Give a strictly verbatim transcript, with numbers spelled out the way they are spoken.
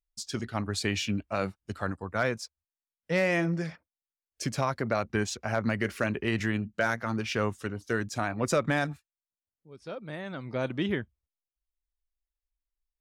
to the conversation of the carnivore diets. And to talk about this, I have my good friend Adrian back on the show for the third time. What's up, man? What's up, man? I'm glad to be here.